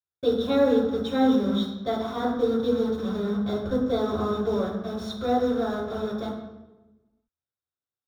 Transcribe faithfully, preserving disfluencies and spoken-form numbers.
They carried the treasures that had been given to him and put them on board and spread it out on the deck.